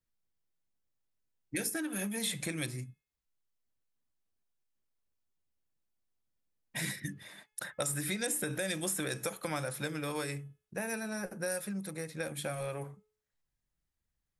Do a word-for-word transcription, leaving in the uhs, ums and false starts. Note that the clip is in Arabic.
يا اسطى انا ما بحبش الكلمه دي. اصل في ناس صدقني بص بقت تحكم على الافلام اللي هو ايه، لا لا لا لا ده فيلم تجاري لا مش هروح.